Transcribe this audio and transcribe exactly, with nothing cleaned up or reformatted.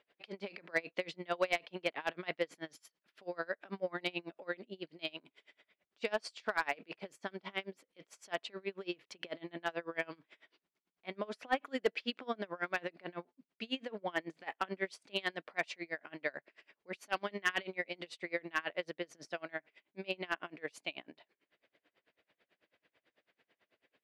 I can take a break. There's no way I can get out of my business for a morning or an evening. Just try, because sometimes it's such a relief to get in another room. And most likely the people in the room are going to be the ones that understand the pressure you're under, where someone not in your industry or not as a business owner may not understand.